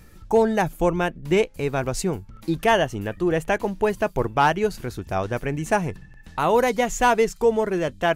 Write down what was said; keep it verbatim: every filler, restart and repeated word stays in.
con la forma de evaluación, y cada asignatura está compuesta por varios resultados de aprendizaje. Ahora ya sabes cómo redactar